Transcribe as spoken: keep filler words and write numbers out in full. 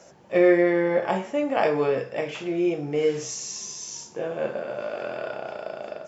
er I think I would actually miss the